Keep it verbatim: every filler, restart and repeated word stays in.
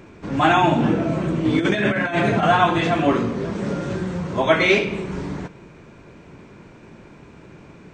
మనం యూనియన్ పెట్టడానికి ప్రధాన ఉద్దేశం మూడు. ఒకటి